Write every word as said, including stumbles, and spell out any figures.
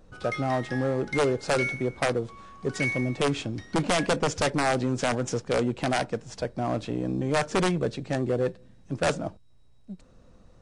technology, and we're really excited to be a part of its implementation. We can't get this technology in San Francisco. You cannot get this technology in New York City, but you can get it in Fresno.